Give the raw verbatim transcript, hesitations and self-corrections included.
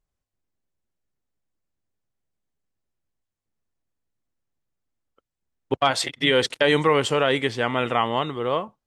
Buah, sí, tío, es que hay un profesor ahí que se llama el Ramón, bro.